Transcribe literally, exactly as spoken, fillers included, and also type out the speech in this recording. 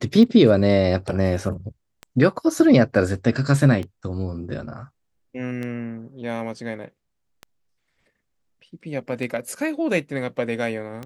で、ピーピー はね、やっぱね、その、旅行するんやったら絶対欠かせないと思うんだよな。うーん。いやー、間違いない。ピーピー やっぱでかい。使い放題ってのがやっぱでかいよな。